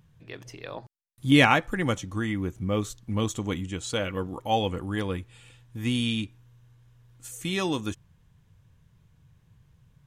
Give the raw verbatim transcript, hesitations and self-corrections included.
to give to you. Yeah, I pretty much agree with most most of what you just said, or all of it really. The feel of the